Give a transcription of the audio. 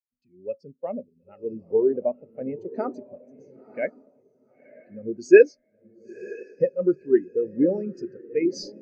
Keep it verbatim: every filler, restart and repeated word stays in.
do what's in front of them. They're not really worried about the financial consequences. Okay? You know who this is? Hint number three. They're willing to face